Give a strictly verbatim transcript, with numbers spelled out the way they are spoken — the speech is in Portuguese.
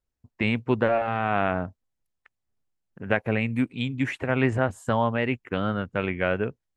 tempo da daquela indu- industrialização americana, tá ligado?